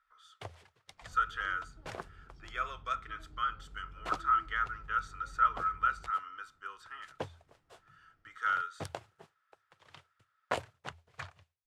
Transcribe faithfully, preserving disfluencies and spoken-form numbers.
such as the yellow bucket and sponge spent more time gathering dust in the cellar and less time in Miss Bill's hands. Because